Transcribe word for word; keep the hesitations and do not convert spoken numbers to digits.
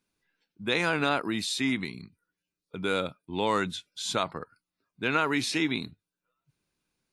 they are not receiving the Lord's Supper. They're not receiving